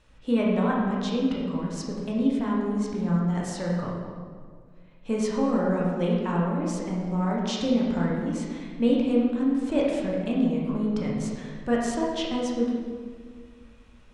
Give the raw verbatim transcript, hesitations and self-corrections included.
He had not much intercourse with any families beyond that circle. His horror of late hours and large dinner parties made him unfit for any acquaintance but such as would